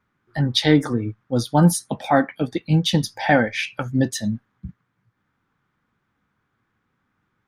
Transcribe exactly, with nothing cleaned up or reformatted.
and Chegley was once a part of the ancient parish of Mitton.